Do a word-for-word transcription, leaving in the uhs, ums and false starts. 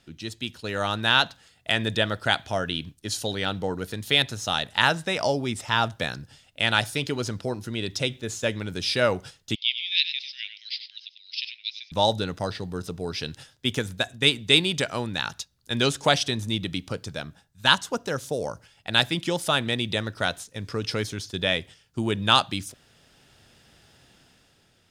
So just be clear on that. And the Democrat Party is fully on board with infanticide, as they always have been. And I think it was important for me to take this segment of the show to give you that history of partial birth abortion and what's involved in a partial birth abortion, because that, they, they need to own that. And those questions need to be put to them. That's what they're for. And I think you'll find many Democrats and pro-choicers today who would not be for